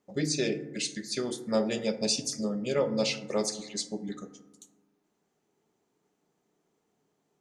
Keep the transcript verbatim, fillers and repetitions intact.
события и перспективы установления относительного мира в наших братских республиках.